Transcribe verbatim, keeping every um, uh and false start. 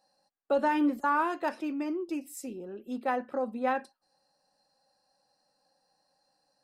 Byddai'n dda gallu mynd dydd Sul i gael profiad